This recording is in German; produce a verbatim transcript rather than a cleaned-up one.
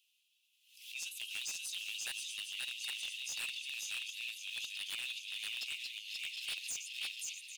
Diese Voraussetzungen setzen die Realität